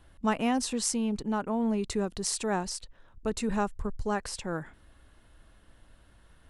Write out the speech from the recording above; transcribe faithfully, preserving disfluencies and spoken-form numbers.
My answer seemed not only to have distressed, but to have perplexed her.